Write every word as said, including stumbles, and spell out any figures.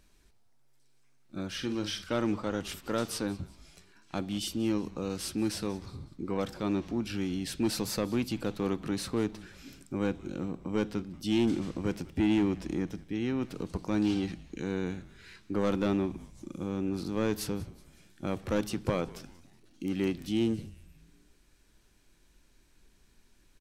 Шримад Шридхар Махарадж вкратце объяснил э, смысл Говардхана Пуджи и смысл событий, которые происходят в, в этот день, в этот период. И этот период поклонения э, Говардану э, называется э, Пратипад, или день